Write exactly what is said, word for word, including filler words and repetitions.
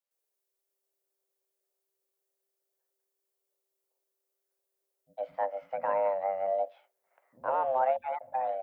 İstatistik aynen rezillik. Ama Mourinho hep böyle.